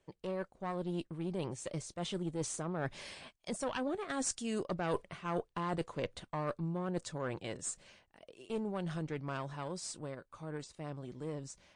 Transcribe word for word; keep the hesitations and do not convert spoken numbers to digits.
air quality readings, especially this summer. And so I want to ask you about how adequate our monitoring is. In one hundred Mile House, where Carter's family lives,